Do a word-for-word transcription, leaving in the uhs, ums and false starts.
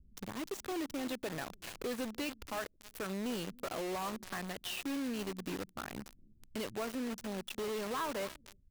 Did I just go on a tangent? But no. It was a big part for me for a long time that truly needed to be refined. And it wasn't until I truly allowed it